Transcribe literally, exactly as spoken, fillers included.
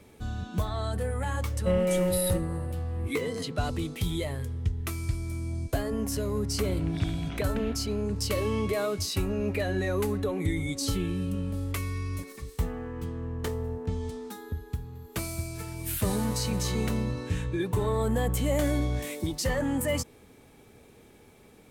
中速约七八 B P M， 伴奏建议钢琴前调，情感流动语气。风轻轻掠过那天，你站在。